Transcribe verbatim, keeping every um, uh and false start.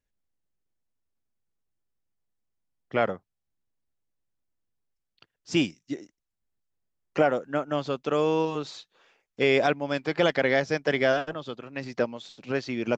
Claro. Sí, y- claro, no, nosotros, eh, al momento en que la carga está entregada, nosotros necesitamos recibir la